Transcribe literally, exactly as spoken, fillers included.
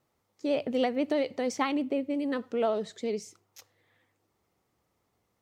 Και δηλαδή το, το A Shiny Day δεν είναι απλώς, ξέρεις,